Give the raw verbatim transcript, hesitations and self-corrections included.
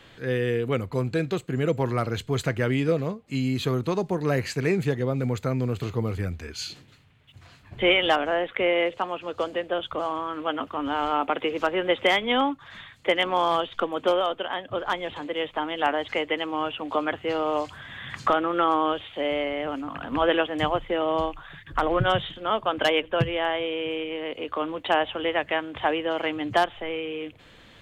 Eh, bueno, contentos primero por la respuesta que ha habido, ¿no? Y sobre todo por la excelencia que van demostrando nuestros comerciantes. Sí, la verdad es que estamos muy contentos con, bueno, con la participación de este año. Tenemos, como todos otros años anteriores también, la verdad es que tenemos un comercio con unos eh, bueno, modelos de negocio, algunos, ¿no?, con trayectoria y, y con mucha solera, que han sabido reinventarse y,